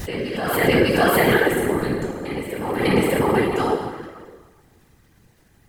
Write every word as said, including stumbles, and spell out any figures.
Se dedica a cenar en este momento, en este momento, en este momento.